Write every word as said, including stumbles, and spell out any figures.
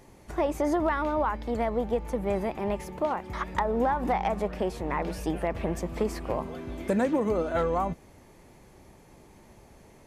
places around Milwaukee that we get to visit and explore. I love the education I received at Princeton Preschool. The neighborhood around